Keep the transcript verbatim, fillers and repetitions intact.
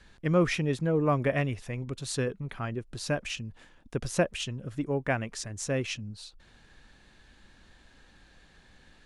Emotion is no longer anything but a certain kind of perception, the perception of the organic sensations.